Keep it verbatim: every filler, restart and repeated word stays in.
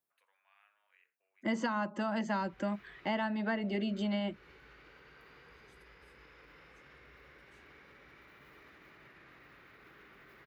romano e, o Esatto, italiano, esatto. Era, mi pare, di origine... giusto? Sì, origine greca, sì.